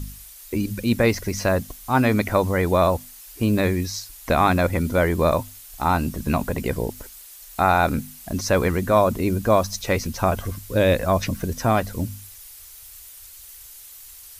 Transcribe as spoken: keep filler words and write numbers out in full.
he, he basically said, I know Mikel very well. He knows that I know him very well, and they're not going to give up. Um, and so in regard, in regards to chasing title, uh, Arsenal for the title,